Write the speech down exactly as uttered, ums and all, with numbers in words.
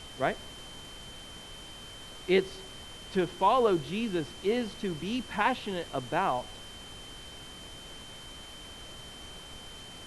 right? It's to follow Jesus is to be passionate about